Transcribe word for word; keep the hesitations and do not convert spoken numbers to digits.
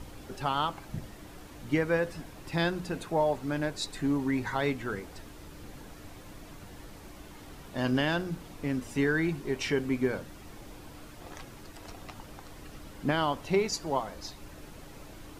the top. Give it ten to twelve minutes to rehydrate. And then, in theory, it should be good. Now, taste-wise,